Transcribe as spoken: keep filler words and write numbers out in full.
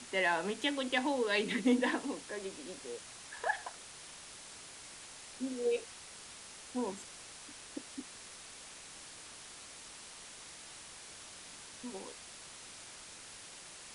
ったらめちゃくちゃ法外な値段をかけてきてでもうもう